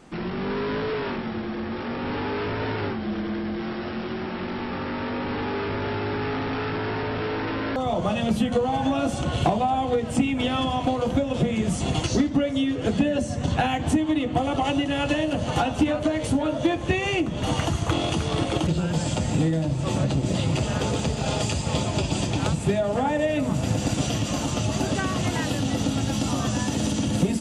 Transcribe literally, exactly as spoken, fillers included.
My name is Chico Ramos, along with Team Yamaha Motor Philippines. We bring you this activity. Palakpakan din natin ang T F X one fifty. They're riding.